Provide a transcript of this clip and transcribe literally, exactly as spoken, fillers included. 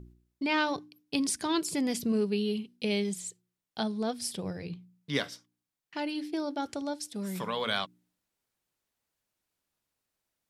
Now, ensconced in this movie is a love story. Yes. How do you feel about the love story? Throw it out.